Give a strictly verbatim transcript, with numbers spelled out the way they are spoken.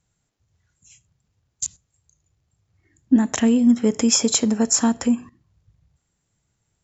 на троих две тысячи двадцатый